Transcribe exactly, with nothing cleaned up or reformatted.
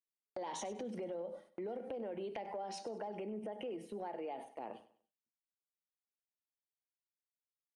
Lasaituz gero, lorpen horietako asko gal genitzake izugarri azkar.